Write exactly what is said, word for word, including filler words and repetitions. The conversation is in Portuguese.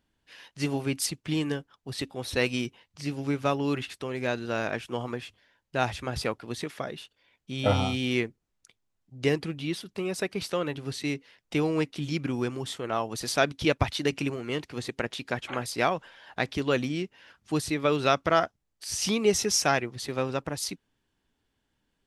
desenvolver disciplina, você consegue desenvolver valores que estão ligados a- às normas da arte marcial que você faz. Aham. E dentro disso tem essa questão, né, de você ter um equilíbrio emocional. Você sabe que a partir daquele momento que você pratica arte marcial, aquilo ali você vai usar para, se necessário, você vai usar para si